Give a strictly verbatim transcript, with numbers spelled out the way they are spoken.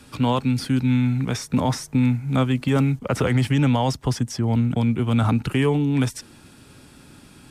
Norden, Süden, Westen, Osten navigieren. Also eigentlich wie eine Mausposition. Und über eine Handdrehung lässt